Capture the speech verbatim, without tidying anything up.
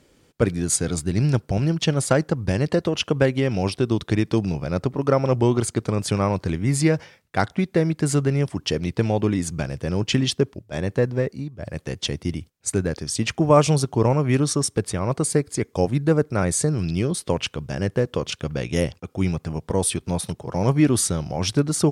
Преди да се разделим, напомням, че на сайта би ен те точка би джи можете да откриете обновената програма на Българската национална телевизия, както и темите за деня в учебните модули с БНТ на училище по Б Н Т две и Б Н Т четири. Следете всичко важно за коронавируса в специалната секция ковид деветнайсет на нюз точка би ен те точка би джи. Ако имате въпроси относно коронавируса, можете да се